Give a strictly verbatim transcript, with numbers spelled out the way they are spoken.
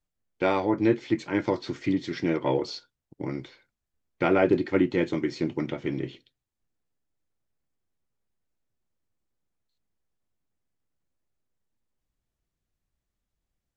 Da haut Netflix einfach zu viel zu schnell raus. Und da leidet die Qualität so ein bisschen drunter, finde ich.